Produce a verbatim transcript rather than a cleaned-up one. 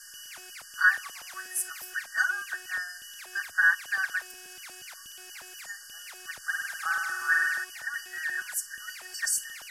I'm always afraid of, and the fact that, like, we did A with, like, uh, narrator, it was really interesting.